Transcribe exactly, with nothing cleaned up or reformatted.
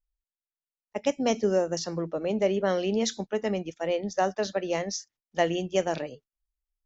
Aquest mètode de desenvolupament deriva en línies completament diferents d'altres variants de l'Índia de rei.